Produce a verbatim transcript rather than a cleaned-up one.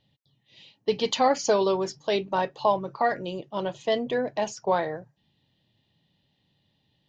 The guitar solo was played by Paul McCartney on a Fender Esquire.